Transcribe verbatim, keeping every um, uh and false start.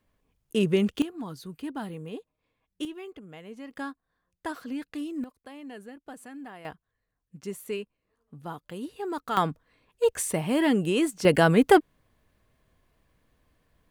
event کے موضوع کے بارے میں ایونٹ مینیجر کا تخلیقی نقطہ نظر پسند آیا، جس سے واقعی یہ مقام ایک سحر انگیز جگہ میں تبدیل